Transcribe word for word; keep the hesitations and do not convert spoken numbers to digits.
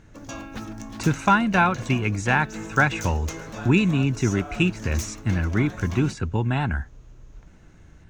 To find out the exact threshold, we need to repeat this in a reproducible manner.